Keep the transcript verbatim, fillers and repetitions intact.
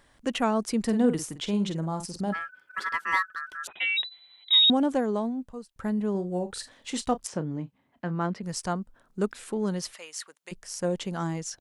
The child seemed to notice the change in the master's manner. One of their long postprandial walks, she stopped suddenly, and mounting a stump, looked full in his face with big, searching eyes.